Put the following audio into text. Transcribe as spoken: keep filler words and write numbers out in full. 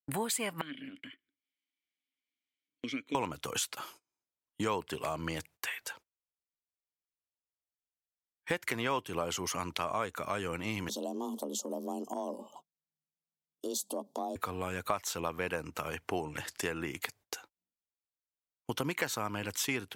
Vuosien varrelta. Osa kolmetoista. Joutilaan mietteitä. Hetken joutilaisuus antaa aika ajoin ihmiselle mahdollisuuden vain olla. Istua paikallaan ja katsella veden tai puunlehtien liikettä. Mutta mikä saa meidät siirtymään